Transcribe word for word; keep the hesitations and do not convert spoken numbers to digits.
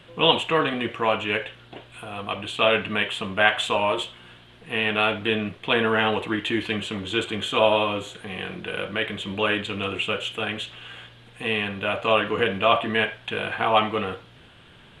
Well, I'm starting a new project. Um, I've decided to make some back saws, and I've been playing around with retoothing some existing saws and uh, making some blades and other such things. And I thought I'd go ahead and document uh, how I'm going to